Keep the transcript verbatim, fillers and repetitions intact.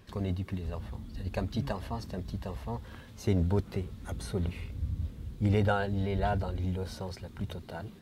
qu'on éduque les enfants. C'est-à-dire qu'un petit enfant, c'est un petit enfant, c'est une beauté absolue. Il est, dans, il est là dans l'innocence la plus totale.